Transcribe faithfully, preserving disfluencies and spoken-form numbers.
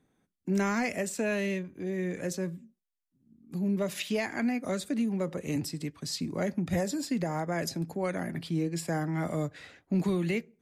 Nej, altså, øh, altså hun var fjern, ikke? Også fordi hun var på antidepressiver, ikke? Hun passede sit arbejde som kordegn og kirkesanger, og hun kunne jo ligge